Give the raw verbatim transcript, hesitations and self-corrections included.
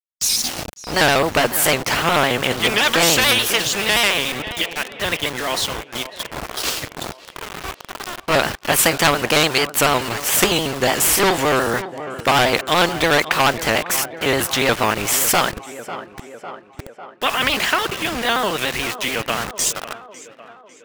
No, but at the same time, in you the never games, say his name. Yeah, then again, you're also. But at the same time in the game, it's um seen that Silver, by indirect context, is Giovanni's son. Well, I mean, how do you know that he's Giovanni's son?